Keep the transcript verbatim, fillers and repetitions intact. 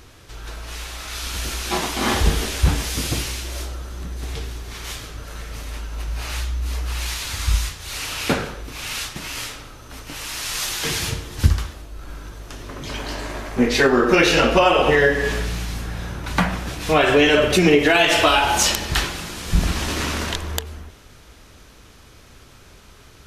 Make sure we're pushing a puddle here. Otherwise we end up with too many dry spots.